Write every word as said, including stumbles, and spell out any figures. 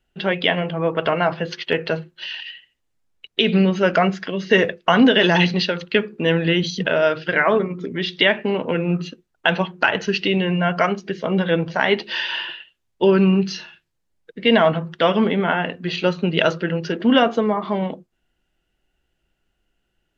total gern und habe aber dann auch festgestellt, dass eben nur so eine ganz große andere Leidenschaft gibt, nämlich äh, Frauen zu bestärken und einfach beizustehen in einer ganz besonderen Zeit. Und genau, und habe darum eben auch beschlossen, die Ausbildung zur Doula zu machen.